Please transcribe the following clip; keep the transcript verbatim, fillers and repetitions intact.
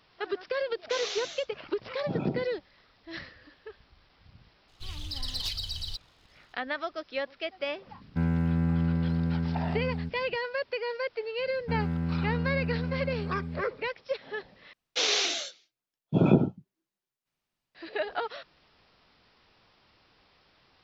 ぶつかるぶつかる、気をつけて、ぶつかるぶつかる穴ぼこ気をつけて。で、かい、頑張って頑張って逃げるんだ。頑張れ頑張れ、ガクちゃんあ